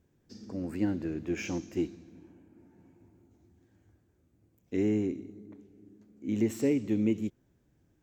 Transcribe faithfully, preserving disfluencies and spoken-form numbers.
qu'on vient de, de chanter. Et il essaye de méditer